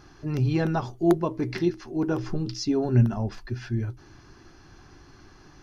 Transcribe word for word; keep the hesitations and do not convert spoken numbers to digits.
Hier nach Oberbegriff oder Funktionen aufgeführt.